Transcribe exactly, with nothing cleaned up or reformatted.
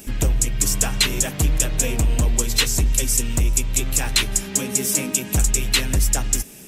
Don't make it stop it. I keep that blade on my waist just in case a nigga get cocky. When his hand get cocked, they yelling stop it.